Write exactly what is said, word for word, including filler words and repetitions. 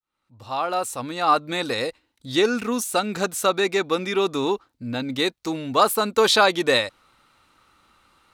ಭಾಳ ಸಮಯ ಆದ್ಮೇಲೆ ಎಲ್ರೂ ಸಂಘದ್ ಸಭೆಗೆ ಬಂದಿರೋದು ನನ್ಗೆ ತುಂಬಾ ಸಂತೋಷ ಆಗಿದೆ.